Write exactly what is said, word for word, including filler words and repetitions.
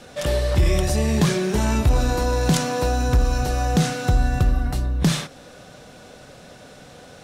Is it a lover?